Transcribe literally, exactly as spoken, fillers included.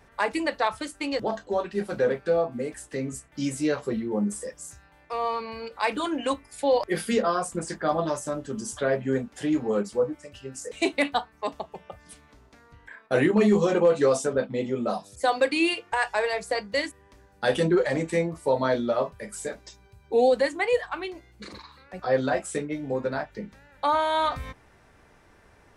I think the toughest thing is... What quality of a director makes things easier for you on the sets? Um, I don't look for... If we ask Mister Kamal Haasan to describe you in three words, what do you think he'll say? Yeah. A rumor you heard about yourself that made you laugh? Somebody, I, I mean, I've said this. I can do anything for my love except... Oh, there's many, I mean... I, I like singing more than acting. Uh...